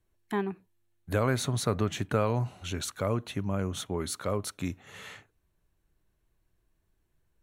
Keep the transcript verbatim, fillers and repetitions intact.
Áno. Ďalej som sa dočítal, že skauti majú svoj skautský